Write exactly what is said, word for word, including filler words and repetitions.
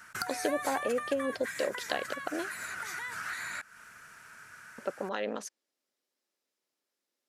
お城から英検を取っておきたいとかね、とかもあります。